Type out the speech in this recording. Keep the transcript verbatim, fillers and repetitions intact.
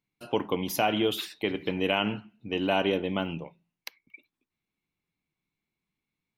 por comisarios que dependerán del área de mando.